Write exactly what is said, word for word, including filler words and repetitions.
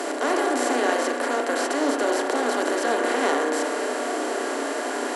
I don't see Isaac Cropper steals those plums with his own hands.